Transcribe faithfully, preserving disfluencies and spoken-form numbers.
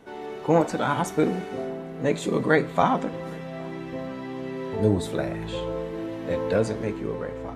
Going to the hospital makes you a great father. Newsflash, that doesn't make you a great father.